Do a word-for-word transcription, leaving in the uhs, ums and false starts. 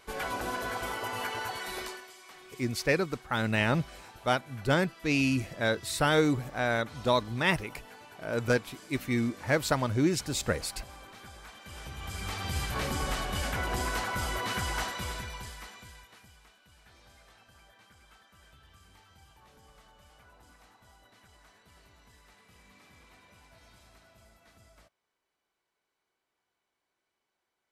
instead of the pronoun, but don't be uh, so uh, dogmatic uh, that if you have someone who is distressed,